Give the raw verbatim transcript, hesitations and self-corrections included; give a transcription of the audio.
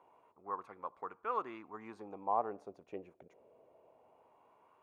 where we're talking about portability, we're using the modern sense of change of control.